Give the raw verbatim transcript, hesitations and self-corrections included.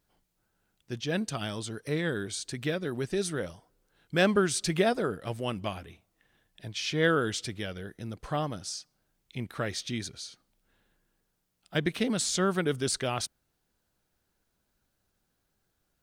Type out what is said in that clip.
The Gentiles are heirs together with Israel, members together of one body, and sharers together in the promise in Christ Jesus. I became a servant of this gospel